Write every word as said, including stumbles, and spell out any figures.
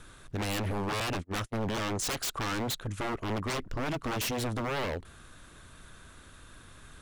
The man who read of nothing beyond sex crimes could vote on the great political issues of the world.